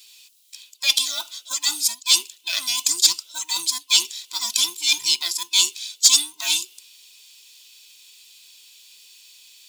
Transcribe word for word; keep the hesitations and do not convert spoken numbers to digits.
Tại kỳ họp, Hội đồng dân tỉnh đã nghe thường trực Hội đồng dân tỉnh và các thành viên Ủy ban dân tỉnh trình bày